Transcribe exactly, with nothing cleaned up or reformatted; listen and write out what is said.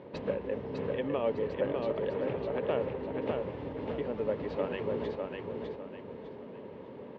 En mä oikeastaan en mä oikeastaan lähdetään lähdetään ihan tätä kisaa niinku kisaa niinku kisaa niinku